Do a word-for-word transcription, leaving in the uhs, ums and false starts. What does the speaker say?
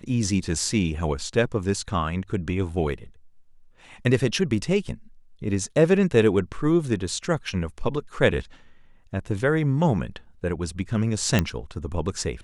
easy to see how a step of this kind could be avoided. And if it should be taken, it is evident that it would prove the destruction of public credit at the very moment that it was becoming essential to the public safety.